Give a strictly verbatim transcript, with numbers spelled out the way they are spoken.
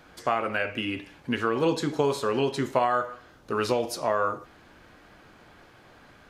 spot on that bead. And if you're a little too close or a little too far, the results are